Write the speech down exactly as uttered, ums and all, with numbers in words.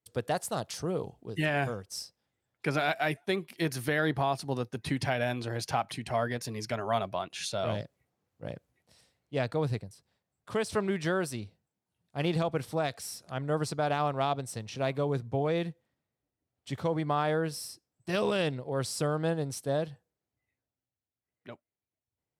but that's not true with yeah. Hurts. Because I, I think it's very possible that the two tight ends are his top two targets, and he's going to run a bunch. So right, right, yeah, go with Higgins. Chris from New Jersey, I need help at flex. I'm nervous about Allen Robinson. Should I go with Boyd, Jacoby Myers, Dillon, or Sermon instead? Nope.